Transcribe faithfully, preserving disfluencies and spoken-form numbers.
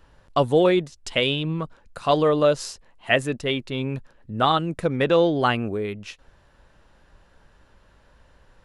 Avoid tame, colorless, hesitating, non-committal language.